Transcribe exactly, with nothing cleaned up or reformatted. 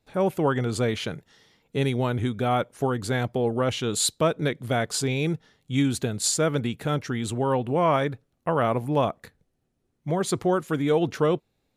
Health Organization. Anyone who got, for example, Russia's Sputnik vaccine, used in seventy countries worldwide, are out of luck. More support for the old trope